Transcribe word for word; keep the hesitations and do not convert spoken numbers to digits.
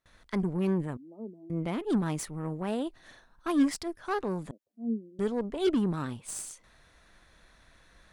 And when the mama and daddy mice were away, I used to cuddle the tiny little baby mice.